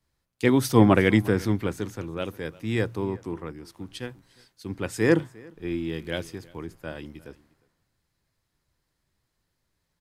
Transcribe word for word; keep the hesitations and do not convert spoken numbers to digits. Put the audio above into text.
Qué gusto, Margarita. Es un placer saludarte a ti, a todo tu radio escucha. Es un placer y eh, gracias por esta invitación.